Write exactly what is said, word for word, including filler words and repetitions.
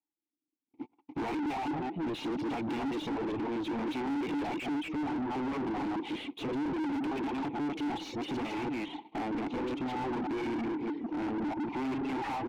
Right now, this is like damage to the boys who are doing is actually true on my road now. So you're going to be doing a lot of tests today. Uh, the first one will be um, bringing in how